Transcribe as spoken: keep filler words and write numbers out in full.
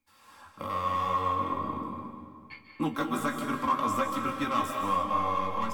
ну, как бы за, киберпро... за киберпиратство